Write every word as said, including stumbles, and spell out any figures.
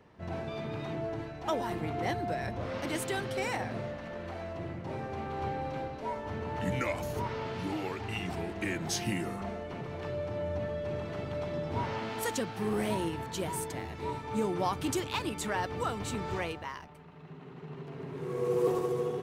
Oh, I remember. I just don't care. Enough. Your evil ends here. Such a brave jester. You'll walk into any trap, won't you, Greyback?